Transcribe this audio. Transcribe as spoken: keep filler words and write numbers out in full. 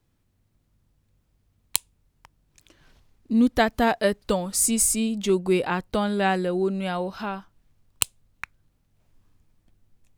Nutata etɔ̃ sisi dzogoe atɔ̃lia le wo nɔewo xa.